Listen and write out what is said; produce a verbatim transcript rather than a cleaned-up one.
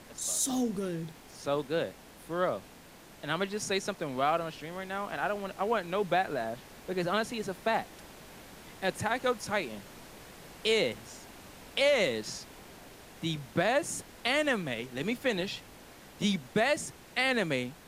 So good. So good. For real. And I'm gonna just say something wild on stream right now, and I don't want I want no backlash, because honestly it's a fact. Attack on Titan is is the best anime, let me finish, the best anime